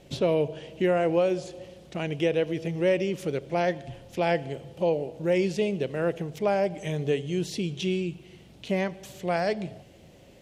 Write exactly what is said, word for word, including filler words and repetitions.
So here I was trying to get everything ready for the flag flagpole raising, the American flag, and the U C G camp flag.